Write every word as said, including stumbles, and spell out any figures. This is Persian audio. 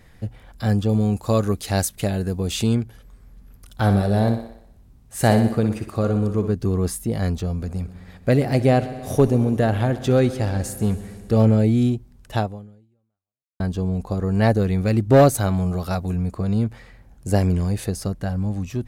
انجام اون کار رو کسب کرده باشیم، عملاً سعی میکنیم که کارمون رو به درستی انجام بدیم. ولی اگر خودمون در هر جایی که هستیم دانایی، توانایی انجام اون کار رو نداریم ولی باز همون رو قبول میکنیم، زمینه‌های فساد در ما وجود